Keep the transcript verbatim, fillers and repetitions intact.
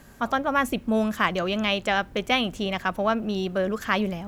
เอาตอนประมาณสิบโมงค่ะเดี๋ยวยังไงจะไปแจ้งอีกทีนะคะเพราะว่ามีเบอร์ลูกค้าอยู่แล้ว